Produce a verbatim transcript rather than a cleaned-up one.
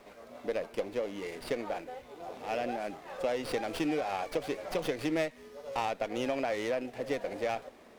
要来庆祝伊的圣诞。啊，咱啊，跩善男信女啊，祝祝诚心的啊，逐年拢来咱太这长遮